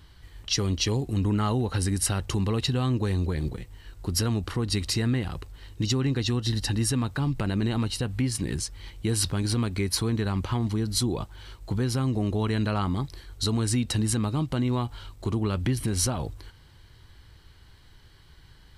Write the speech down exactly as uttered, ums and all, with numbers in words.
choncho undunawu wakhazikitsa thumba lotchedwa ngwengwengwe kudzera mu project ya MEAP ndi cholinga choti lithandize makampani amene amachita business ya zipangizo magetsi oyendera mphamvu ya dzuwa kupeza ngongole ya ndalama zomwe zithandize makampaniwa kutukula business zawo